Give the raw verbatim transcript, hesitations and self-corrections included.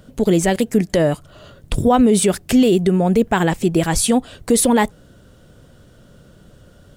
pour les agriculteurs. Trois mesures clés demandées par la fédération que sont la